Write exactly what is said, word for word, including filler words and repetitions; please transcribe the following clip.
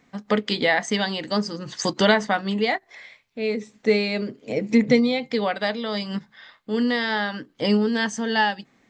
porque ya se iban a ir con sus futuras familias, este, eh, te- tenía que guardarlo en una, en una sola habitación